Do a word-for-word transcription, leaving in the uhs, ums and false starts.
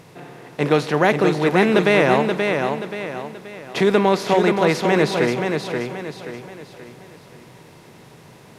and goes directly, and goes within, directly the veil, within the veil, within the veil to the Most Holy Place ministry, ministry,